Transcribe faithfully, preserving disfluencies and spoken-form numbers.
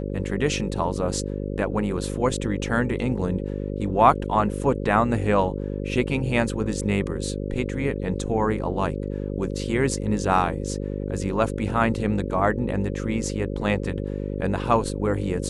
and tradition tells us that when he was forced to return to England, he walked on foot down the hill, shaking hands with his neighbors, patriot and Tory alike, with tears in his eyes, as he left behind him the garden and the trees he had planted, and the house where he had